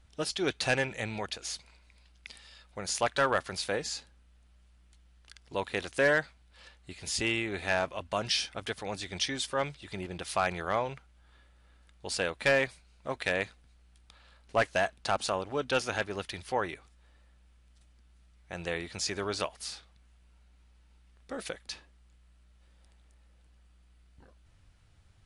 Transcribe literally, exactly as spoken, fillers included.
Let's do a tenon and mortise. We're going to select our reference face, locate it there. You can see you have a bunch of different ones you can choose from. You can even define your own. We'll say OK, OK. Like that, Top Solid Wood does the heavy lifting for you. And there you can see the results. Perfect.